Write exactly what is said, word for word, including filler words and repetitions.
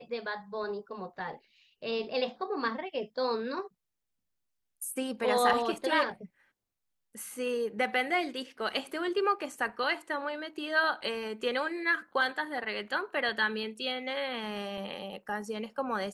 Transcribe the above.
de Bad Bunny como tal. Él, él es como más reggaetón, ¿no? Sí, pero sabes que O estoy, trap. sí, depende del disco. Este último que sacó está muy metido, eh, tiene unas cuantas de reggaetón, pero también tiene eh, canciones como de